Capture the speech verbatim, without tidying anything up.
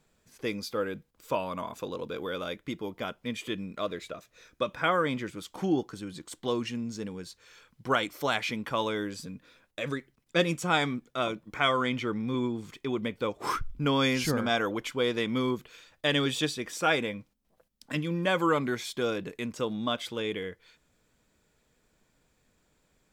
things started falling off a little bit, where like people got interested in other stuff. But Power Rangers was cool because it was explosions and it was bright flashing colors, and every anytime a Power Ranger moved, it would make the noise sure. no matter which way they moved, and it was just exciting. And you never understood until much later